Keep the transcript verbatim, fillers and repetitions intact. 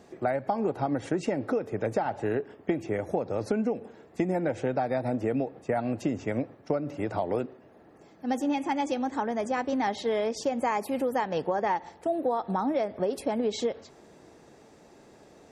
来帮助他们实现个体的价值，并且获得尊重。今天的时大家谈节目将进行专题讨论。那么今天参加节目讨论的嘉宾呢，是现在居住在美国的中国盲人维权律师。